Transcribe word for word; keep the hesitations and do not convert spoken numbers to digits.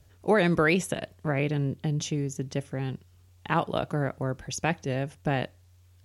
or embrace it, right? And, and choose a different outlook or, or perspective. But